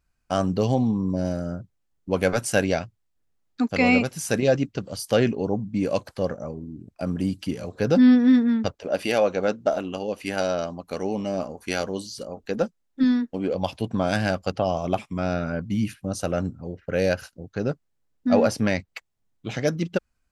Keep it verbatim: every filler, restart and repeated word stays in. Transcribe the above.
عندهم آه، وجبات سريعة. اوكي. فالوجبات السريعة دي بتبقى ستايل أوروبي أكتر أو أمريكي أو كده. امم. فبتبقى فيها وجبات بقى اللي هو فيها مكرونة أو فيها رز أو كده، امم. وبيبقى محطوط معاها قطع لحمة بيف مثلا أو فراخ أو كده، أو امم. أسماك. الحاجات دي